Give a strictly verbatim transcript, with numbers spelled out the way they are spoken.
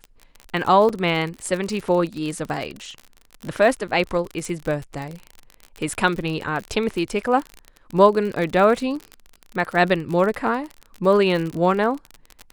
An old man, seventy-four years of age. The first of April is his birthday. His company are Timothy Tickler, Morgan O'Doherty, Macrabin Mordecai, Mullion Warnell,